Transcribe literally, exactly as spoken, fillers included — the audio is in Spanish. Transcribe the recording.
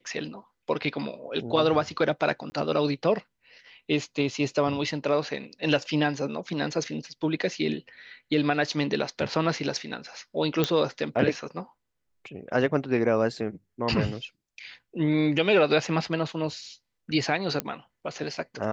Excel, ¿no? Porque como el cuadro Mm, básico era para contador auditor, este, sí estaban muy centrados en, en las finanzas, ¿no? Finanzas, finanzas públicas y el, y el management de las personas y las finanzas, o incluso hasta ¿Hace, empresas, ¿no? sí, ¿hace cuánto te graduaste? Más o menos. Mm, Yo me gradué hace más o menos unos diez años, hermano, para ser exacto. Ah,